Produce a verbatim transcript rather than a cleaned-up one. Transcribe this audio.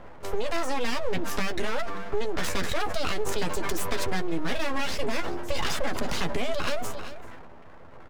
ميدازولام من فاغرون من بخاخات العنف التي تستخدم لمرة واحدة في أحدى فتحتي العنف.